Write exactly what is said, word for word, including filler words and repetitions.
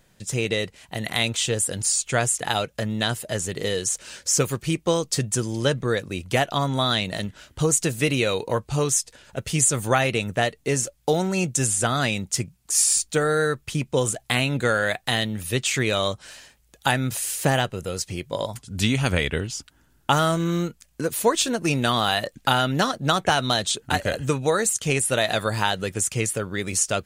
agitated and anxious and stressed out enough as it is. So for people to deliberately get online and post a video or post a piece of writing that is only designed to stir people's anger and vitriol, I'm fed up of those people. Do you have haters? Um, fortunately not. Um, not not that much. Okay. I, the worst case that I ever had, like this case that really stuck